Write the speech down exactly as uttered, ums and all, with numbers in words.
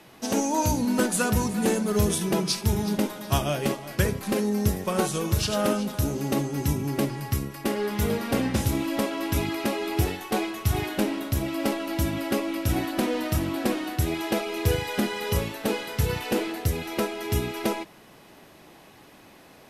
Na zabudniem rozlučku, aj peknú pazolčanku.